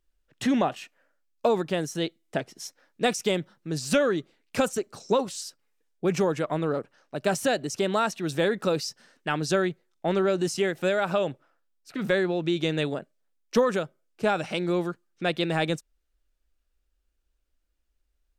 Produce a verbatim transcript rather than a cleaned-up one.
Too much over Kansas State, Texas. Next game, Missouri cuts it close with Georgia on the road. Like I said, this game last year was very close. Now Missouri on the road this year. If they're at home, it's going to very well be a game they win. Georgia could have a hangover from that game they had against